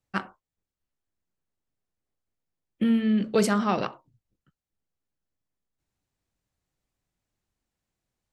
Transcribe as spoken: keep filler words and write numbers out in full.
啊，嗯，我想好了。